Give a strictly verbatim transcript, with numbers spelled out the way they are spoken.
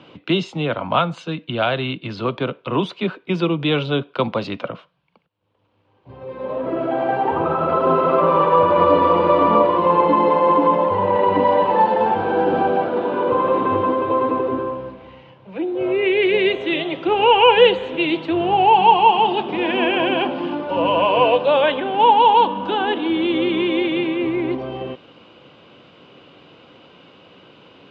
песни, романсы и арии из опер русских и зарубежных композиторов.